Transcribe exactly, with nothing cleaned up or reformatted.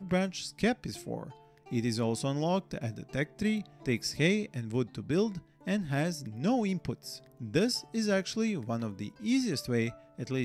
branch Skep is for. It is also unlocked at the tech tree, takes hay and wood to build, and has no inputs. This is actually one of the easiest way, at least